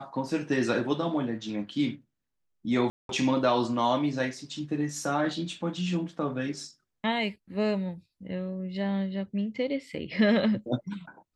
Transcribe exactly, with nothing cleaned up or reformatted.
Com certeza. Eu vou dar uma olhadinha aqui e eu vou te mandar os nomes, aí se te interessar, a gente pode ir junto, talvez. Ai, vamos. Eu já, já me interessei.